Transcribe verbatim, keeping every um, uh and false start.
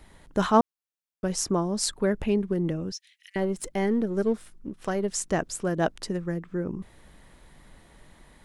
The hall was by small, square-paned windows, and at its end a little f- flight of steps led up to the red room.